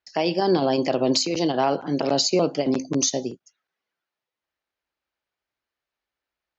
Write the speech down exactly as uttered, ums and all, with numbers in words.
Caiguen a la intervenció general en relació al premi concedit.